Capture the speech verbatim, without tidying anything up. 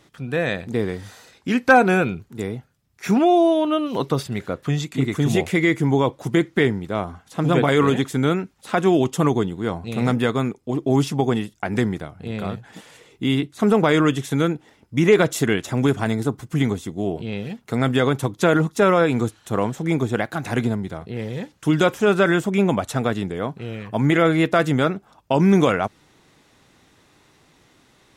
싶은데 네네. 일단은 네. 규모는 어떻습니까? 분식회계 규모. 분식회계 규모가 구백 배입니다. 삼성바이오로직스는 사조 오천억 원이고요. 예. 경남지약은 오십억 원이 안 됩니다. 그러니까 예. 이 삼성바이오로직스는 미래 가치를 장부에 반영해서 부풀린 것이고 예. 경남지약은 적자를 흑자인 것처럼 속인 것이라 약간 다르긴 합니다. 예. 둘 다 투자자를 속인 건 마찬가지인데요. 예. 엄밀하게 따지면 없는 걸